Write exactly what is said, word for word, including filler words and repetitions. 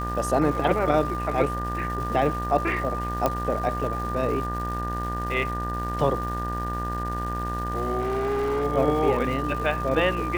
بس انا انت عارف بقى انت عارف انت عارف اكتر اكتر اكله بحبها ايه؟ ايه؟ طرب. طرب يا مان. انت فاهمان